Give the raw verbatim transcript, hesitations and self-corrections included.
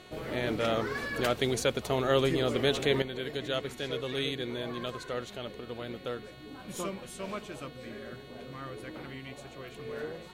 And, um, you know, I think we set the tone early. You know, the bench came in and did a good job, extended the lead, and then, you know, the starters kind of put it away in the third. So, so much is up in the air tomorrow. Is that kind of a unique situation where